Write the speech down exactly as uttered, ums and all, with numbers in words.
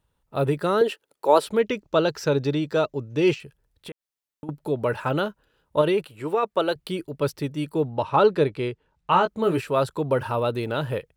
अधिकांश कॉस्मेटिक पलक सर्जरी का उद्देश्य चेहरे के रूप को बढ़ाना और एक युवा पलक की उपस्थिति को बहाल करके आत्मविश्वास को बढ़ावा देना है।